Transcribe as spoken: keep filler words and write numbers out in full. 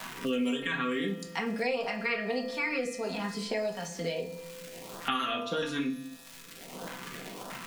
Hello, Monica. How are you? I'm great. I'm great. I'm really curious what you have to share with us today. Uh, I've chosen